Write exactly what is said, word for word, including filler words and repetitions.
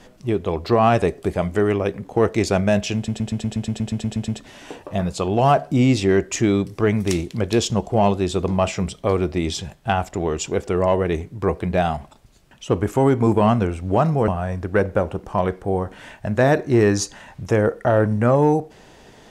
You know, they'll dry, they become very light and corky, as I mentioned, and it's a lot easier to bring the medicinal qualities of the mushrooms out of these afterwards if they're already broken down. So before we move on, there's one more line, the red-belted polypore, and that is there are no